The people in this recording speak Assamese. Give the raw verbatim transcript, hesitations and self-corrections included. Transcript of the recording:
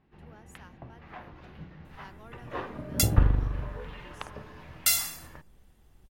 থোৱা চাহপাত ভৰ্তি ডাঙৰ ডাঙৰ মোনা